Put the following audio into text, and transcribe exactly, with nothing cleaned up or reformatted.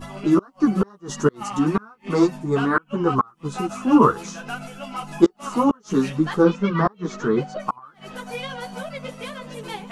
Elected magistrates do not make the American democracy flourish. It flourishes because the magistrates are